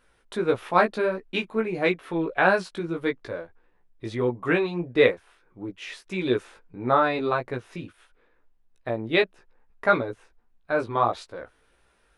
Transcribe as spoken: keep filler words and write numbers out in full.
To the fighter, equally hateful as to the victor, is your grinning death, which stealeth nigh like a thief, and yet cometh as master.